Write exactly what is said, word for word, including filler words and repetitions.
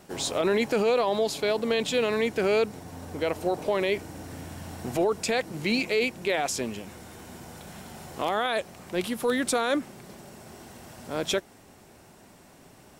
Underneath the hood, I almost failed to mention, underneath the hood, we've got a four point eight Vortec V eight gas engine. All right, thank you for your time. Uh, check.